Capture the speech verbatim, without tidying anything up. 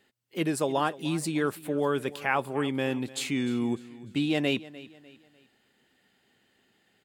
It is a lot easier for the cavalryman to be in a